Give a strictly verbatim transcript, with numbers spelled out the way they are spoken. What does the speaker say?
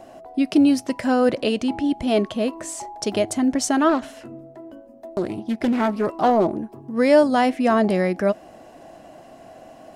You can use the code A D P Pancakes to get ten percent off. You can have your own real-life yandere girl.